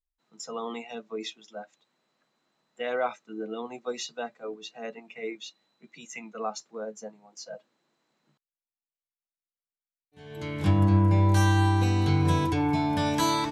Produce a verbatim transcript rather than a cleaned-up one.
until only her voice was left. Thereafter the lonely voice of Echo was heard in caves, repeating the last words anyone said.